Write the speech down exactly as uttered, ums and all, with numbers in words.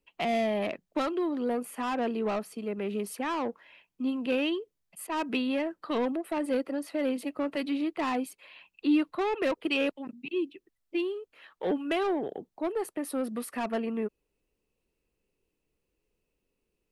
É, quando lançaram ali o auxílio emergencial, ninguém sabia como fazer transferência em contas digitais. E como eu criei um vídeo, sim, o meu, quando as pessoas buscavam ali no